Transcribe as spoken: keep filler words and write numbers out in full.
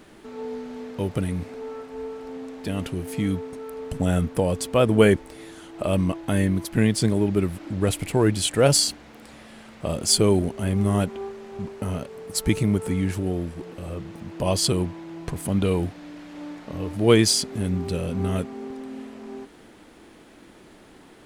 opening down to a few planned thoughts. By the way, um, I am experiencing a little bit of respiratory distress, uh, so I am not uh, speaking with the usual uh, basso profundo uh, voice, and uh, not